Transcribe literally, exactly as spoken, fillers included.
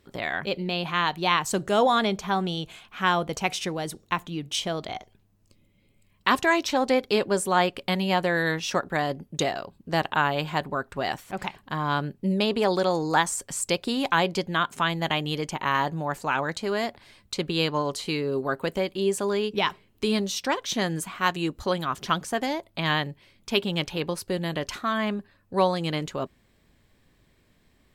there. It may have, yeah. So go on and tell me how the texture was after you chilled it. After I chilled it, it was like any other shortbread dough that I had worked with. Okay. Um, maybe a little less sticky. I did not find that I needed to add more flour to it to be able to work with it easily. Yeah. The instructions have you pulling off chunks of it and taking a tablespoon at a time, rolling it into a